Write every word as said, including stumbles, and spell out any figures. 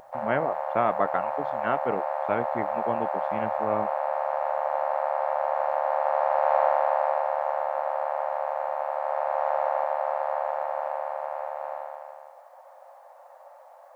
nueva. O sea, bacano cocinar, pero sabes que uno cuando cocina eso da-